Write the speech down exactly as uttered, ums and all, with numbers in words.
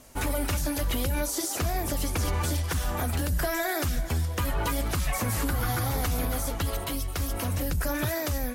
Pour une personne depuis mon six semaines, ça fait tic-tic, un peu comme un pip-pip, ça me fout la haine, c'est pic-pic-pic, un peu comme un